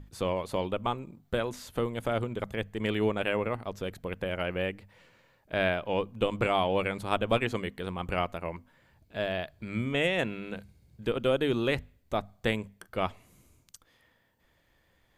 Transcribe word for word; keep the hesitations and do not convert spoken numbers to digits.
så sålde man päls för ungefär hundratrettio miljoner euro, alltså exportera iväg. Eh, och de bra åren så hade det varit så mycket som man pratar om. Eh, men då, då är det ju lätt att tänka